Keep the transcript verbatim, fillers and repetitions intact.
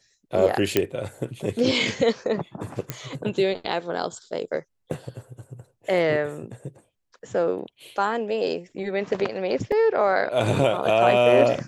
I yeah. appreciate that. Thank you. I'm doing everyone else a favor. Um, so ban me. You into Vietnamese food or uh, Thai uh, food?